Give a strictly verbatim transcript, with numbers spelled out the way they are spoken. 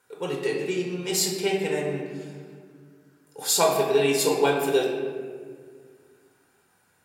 What did, did he miss a kick and then or something? But then he sort of went for the